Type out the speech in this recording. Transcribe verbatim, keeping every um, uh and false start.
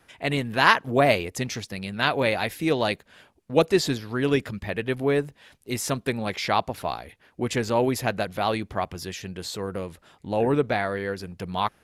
And in that way, it's interesting. In that way, I feel like what this is really competitive with is something like Shopify, which has always had that value proposition to sort of lower the barriers and democratize